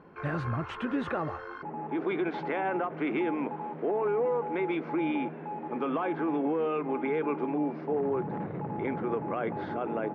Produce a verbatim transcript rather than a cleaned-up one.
There's much to discover. If we can stand up to him, all Europe may be free, and the light of the world will be able to move forward into the bright sunlight.